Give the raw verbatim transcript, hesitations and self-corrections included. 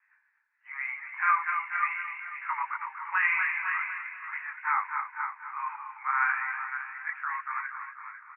You mean tell me, come up with a plan, or just out, out, out. So my six-year-old daughter